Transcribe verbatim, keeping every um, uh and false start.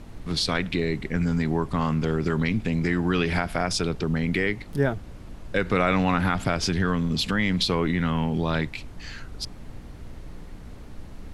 a side gig and then they work on their their main thing. They really half-ass it at their main gig. Yeah. But I don't want to half-ass it here on the stream. So, you know, like